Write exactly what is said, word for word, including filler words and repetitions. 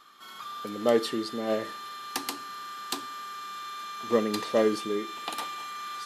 and the motor is now running closed loop.